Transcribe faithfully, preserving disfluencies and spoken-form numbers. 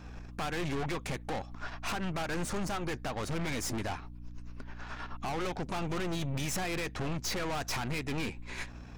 발을 요격했고 한 발은 손상됐다고 설명했습니다. 아울러 국방부는 이 미사일의 동체와 잔해 등이